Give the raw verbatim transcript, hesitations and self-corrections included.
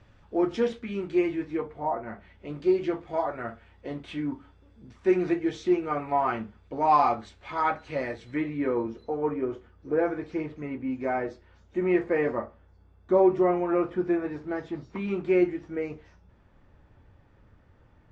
Or just be engaged with your partner. Engage your partner into things that you're seeing online, blogs, podcasts, videos, audios, whatever the case may be, guys. Do me a favor. Go join one of those two things I just mentioned. Be engaged with me.